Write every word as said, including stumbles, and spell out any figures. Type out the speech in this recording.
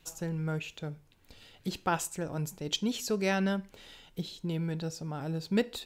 basteln möchte. Ich bastel on stage nicht so gerne. Ich nehme das immer alles mit